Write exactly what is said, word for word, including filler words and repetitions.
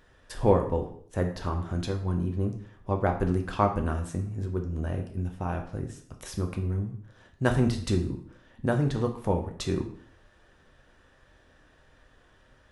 "It's horrible," said Tom Hunter one evening, while rapidly carbonizing his wooden leg in the fireplace of the smoking room. "Nothing to do, nothing to look forward to.